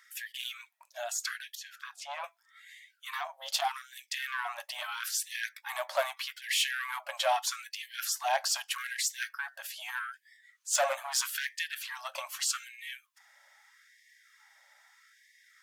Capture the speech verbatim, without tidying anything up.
through game uh, startups if that's you. You know, reach out on LinkedIn or on the D O F Slack. I know plenty of people are sharing open jobs on the D O F Slack, so join our Slack group if you're someone who's affected, if you're looking for someone new.